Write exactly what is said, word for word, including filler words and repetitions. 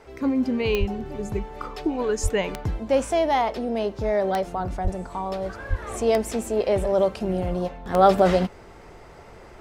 Coming to Maine was the coolest thing. They say that you make your lifelong friends in college. C M C C is a little community. I love living